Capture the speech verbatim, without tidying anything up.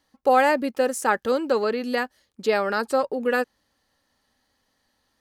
पोळ्या भितर सांठोवन दवरिल्ल्या जेवणाचो उगडास